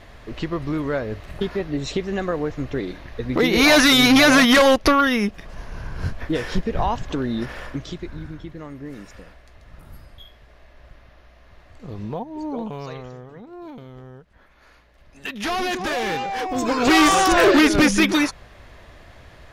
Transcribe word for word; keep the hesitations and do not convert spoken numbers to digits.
Keep her blue red. Keep it. Just keep the number away from three. If you Wait, he has a he has a yellow three. Yeah, keep it off three and keep it. You can keep it on green still. More. Jonathan, we we specifically.